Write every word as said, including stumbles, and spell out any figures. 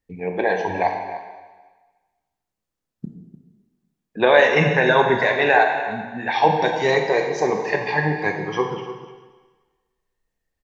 ان ربنا يشوف لها. لو انت لو بتعملها لحبك فيها، انت مثلا لو بتحب حاجه انت هتبقى شاطر.